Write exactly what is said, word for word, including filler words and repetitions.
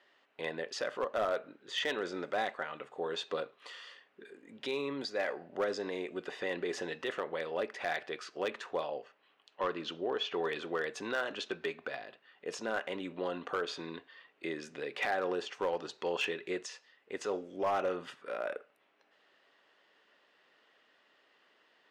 And there, Sephiroth, uh, Shinra's in the background, of course, but games that resonate with the fan base in a different way, like Tactics, like twelve, are these war stories where it's not just a big bad. It's not any one person is the catalyst for all this bullshit. It's it's a lot of uh,